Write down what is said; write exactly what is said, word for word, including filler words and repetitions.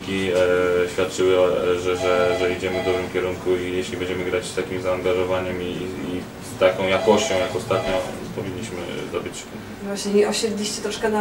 I e, świadczyły, że, że, że idziemy w dobrym kierunku i jeśli będziemy grać z takim zaangażowaniem i, i z taką jakością jak ostatnio, powinniśmy zdobyć. Właśnie nie osiedliście troszkę na